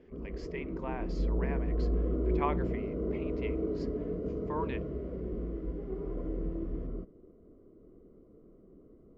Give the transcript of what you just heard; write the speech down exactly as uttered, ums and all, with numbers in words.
like stained glass, ceramics, photography, paintings, furniture.